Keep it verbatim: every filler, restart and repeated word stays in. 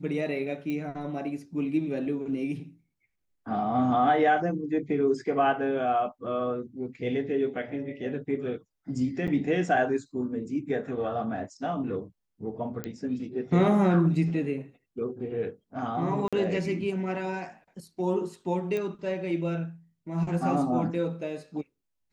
बढ़िया रहेगा कि हाँ हमारी स्कूल की भी वैल्यू बनेगी। हाँ हाँ याद है मुझे। फिर उसके बाद आप अ, वो खेले थे, जो प्रैक्टिस भी किए थे, फिर जीते भी थे शायद, स्कूल में जीत गए थे वो वाला मैच ना हम लोग, वो कंपटीशन जीते थे। हाँ हाँ जीते थे। तो फिर हाँ हाँ और होता है जैसे कि। कि हमारा स्पोर्ट स्पोर्ट डे होता है कई बार, वहाँ हर हाँ साल हाँ स्पोर्ट डे होता है स्कूल।